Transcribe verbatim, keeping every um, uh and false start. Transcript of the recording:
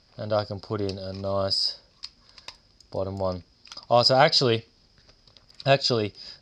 and I can put in a nice bottom one. Oh, so actually, actually,